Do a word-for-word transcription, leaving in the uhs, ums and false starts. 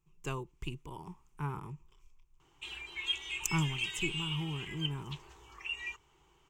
dope people. Um, I don't want to toot my horn, you know.